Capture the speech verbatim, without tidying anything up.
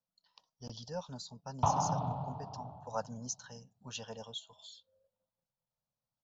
Les leaders ne sont pas nécessairement compétents pour administrer ou gérer les ressources.